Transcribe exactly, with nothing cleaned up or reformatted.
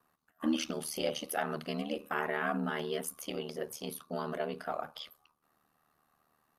აღნიშნულ სიაში წარმოდგენილი არაა მაიას ცივილიზაციის უამრავი ქალაქი.